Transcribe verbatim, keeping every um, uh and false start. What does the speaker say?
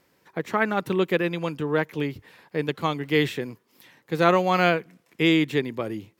I try not to look at anyone directly in the congregation because I don't want to age anybody.